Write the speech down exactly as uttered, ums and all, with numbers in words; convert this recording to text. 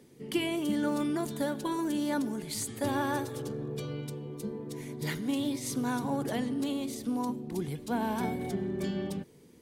Kilo, no te voy a molestar. La misma hora, el mismo bulevar.